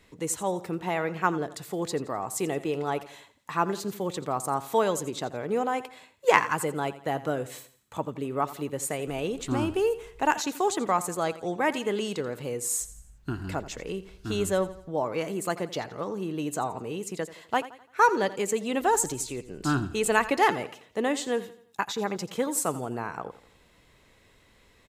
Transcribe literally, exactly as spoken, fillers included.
this whole comparing Hamlet to Fortinbras, you know, being like, Hamlet and Fortinbras are foils of each other. And you're like, yeah, as in like they're both probably roughly the same age, maybe. Mm. But actually Fortinbras is like already the leader of his mm-hmm. country. He's mm-hmm. a warrior. He's like a general. He leads armies. He does like Hamlet is a university student. Mm. He's an academic. The notion of actually having to kill someone now